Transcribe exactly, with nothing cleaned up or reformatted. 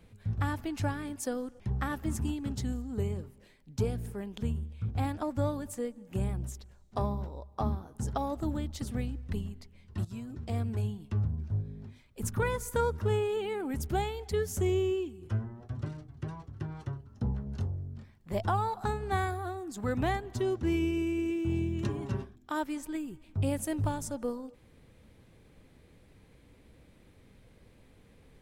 I've been trying so, I've been scheming to live differently, and although it's against all odds, all the witches repeat, you and me. It's crystal clear, it's plain to see. They all announce we're meant to be. Obviously, it's impossible